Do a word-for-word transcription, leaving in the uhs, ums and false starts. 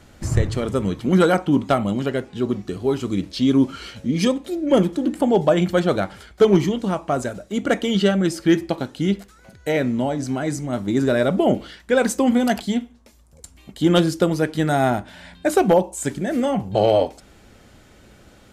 sete horas da noite. Vamos jogar tudo, tá, mano? Vamos jogar jogo de terror, jogo de tiro, jogo, tudo, mano, tudo que for mobile a gente vai jogar. Tamo junto, rapaziada. E pra quem já é meu inscrito, toca aqui. É nóis mais uma vez, galera. Bom, galera, vocês estão vendo aqui que nós estamos aqui na... Nessa box aqui, né? Não, box.